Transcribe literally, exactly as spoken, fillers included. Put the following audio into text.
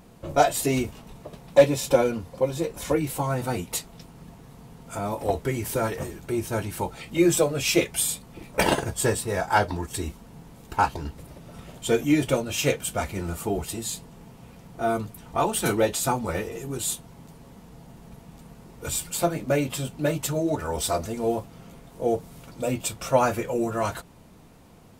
That's the Eddystone, what is it, three five eight uh, or B thirty-four, used on the ships. It says here Admiralty pattern, so used on the ships back in the forties. um, I also read somewhere it was something made to made to order or something, or or made to private order. I